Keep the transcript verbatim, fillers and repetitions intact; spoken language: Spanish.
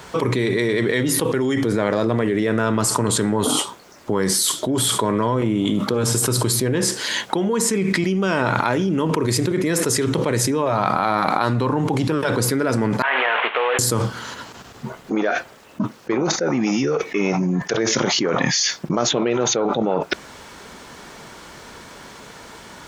porque he, he visto Perú y pues la verdad la mayoría nada más conocemos pues Cusco, ¿no? Y, y todas estas cuestiones. ¿Cómo es el clima ahí, no? Porque siento que tiene hasta cierto parecido a, a Andorra un poquito en la cuestión de las montañas y todo eso. Mira, Perú está dividido en tres regiones. Más o menos son como